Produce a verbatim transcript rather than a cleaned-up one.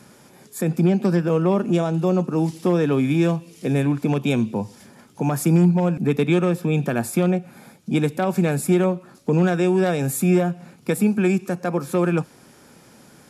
Sentimientos de dolor y abandono producto de lo vivido en el último tiempo, como asimismo el deterioro de sus instalaciones y el estado financiero con una deuda vencida que a simple vista está por sobre los